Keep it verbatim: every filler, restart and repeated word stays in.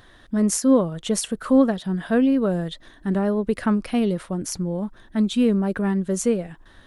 Mansour, just recall that unholy word, and I will become caliph once more, and you my Grand Vizier.